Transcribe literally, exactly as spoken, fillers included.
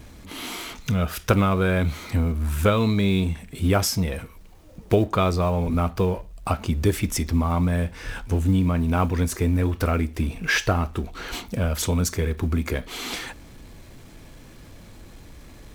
v Trnave veľmi jasne poukázalo na to, aký deficit máme vo vnímaní náboženskej neutrality štátu v Slovenskej republike.